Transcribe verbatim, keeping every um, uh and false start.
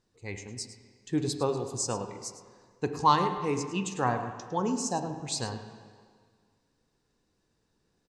locations, to disposal facilities. The client pays each driver twenty-seven percent